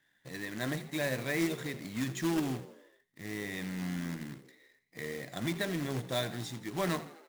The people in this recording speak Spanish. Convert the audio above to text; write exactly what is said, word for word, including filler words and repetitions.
eh, de una mezcla de Radiohead y U dos. Eh, eh, a mí también me gustaba al principio. Bueno,